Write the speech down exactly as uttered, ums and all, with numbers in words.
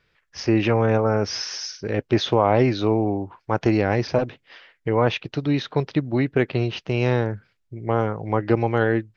sejam elas é, pessoais ou materiais, sabe? Eu acho que tudo isso contribui para que a gente tenha uma, uma gama maior